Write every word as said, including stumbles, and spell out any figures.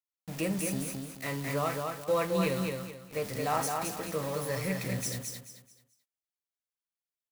Gincy and Rod Fournier were the last people to hold the hit list.